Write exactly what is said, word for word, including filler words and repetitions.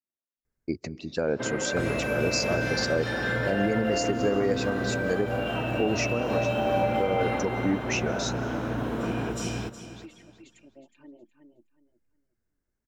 Eğitim, ticaret, sosyalleşme vs. vs. Yani yeni meslekler ve yaşam biçimleri oluşmaya başladı. Bu da çok büyük bir şey aslında.